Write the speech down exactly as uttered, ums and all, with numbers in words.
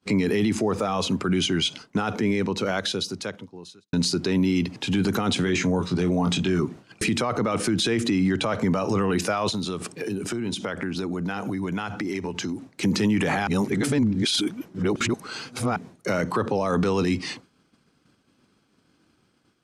looking at eighty-four thousand producers not being able to access the technical assistance that they need to do the conservation work that they want to do. If you talk about food safety, you're talking about literally thousands of food inspectors that would not, we would not be able to continue to have, uh, cripple our ability